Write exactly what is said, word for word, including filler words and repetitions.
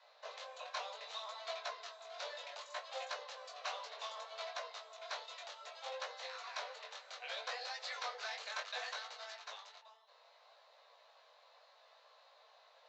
Like a